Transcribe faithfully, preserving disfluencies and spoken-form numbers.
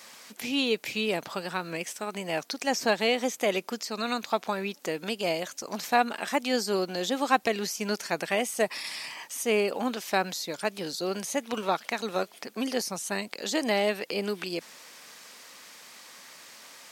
Puis et puis, un programme extraordinaire toute la soirée. Restez à l'écoute sur quatre-vingt-treize virgule huit mégahertz, Ondes Femmes Radio Zone. Je vous rappelle aussi notre adresse, c'est Ondes Femmes sur Radio Zone, sept boulevard Karl Vogt, mille deux cent cinq, Genève. Et n'oubliez pas